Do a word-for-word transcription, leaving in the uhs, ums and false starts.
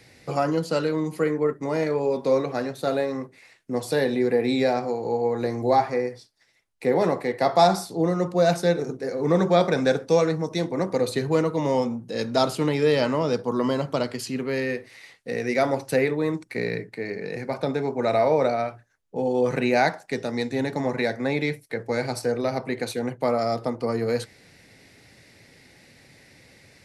los años sale un framework nuevo, todos los años salen, no sé, librerías o, o lenguajes, que bueno, que capaz uno no puede hacer, uno no puede aprender todo al mismo tiempo, ¿no? Pero sí es bueno como eh, darse una idea, ¿no? De por lo menos para qué sirve, eh, digamos, Tailwind, que, que es bastante popular ahora, o React, que también tiene como React Native, que puedes hacer las aplicaciones para tanto iOS